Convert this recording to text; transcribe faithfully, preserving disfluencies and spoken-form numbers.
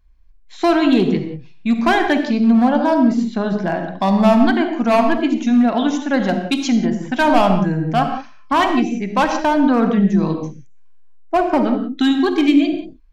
Soru yedi. Yukarıdaki numaralanmış sözler anlamlı ve kurallı bir cümle oluşturacak biçimde sıralandığında hangisi baştan dördüncü olur? Bakalım, duygu dilinin